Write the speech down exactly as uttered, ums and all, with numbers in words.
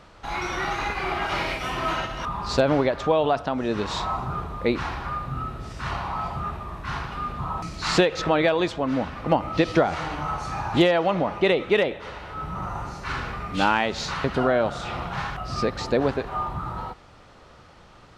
Seven, we got twelve last time we did this. Eight. Six, come on, you got at least one more. Come on, dip drive. Yeah, one more. Get eight, get eight. Nice, hit the rails. Six, stay with it.